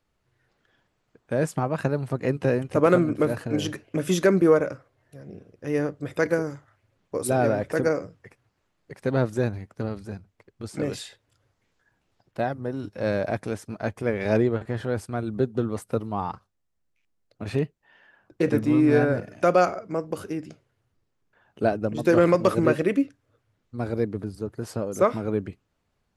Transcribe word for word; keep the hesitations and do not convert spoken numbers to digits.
لا اسمع بقى، خليها مفاجأة، انت انت طب انا تخمن في مف... مش الاخر. ج... مفيش جنبي ورقة، يعني هي اكت... محتاجة بقص- لا يعني لا اكتب، محتاجة. اك- اكتبها في ذهنك، اكتبها في ذهنك. بص يا باشا، ماشي. تعمل آه، أكلة اسم... أكلة غريبة كده شوية اسمها البيض بالبسطرمة. ماشي. ايه ده؟ المهم دي يعني، آه، تبع مطبخ ايه دي؟ لا ده مش تقريبا مطبخ المطبخ مغربي. المغربي؟ مغربي بالظبط، لسه هقولك صح. مغربي.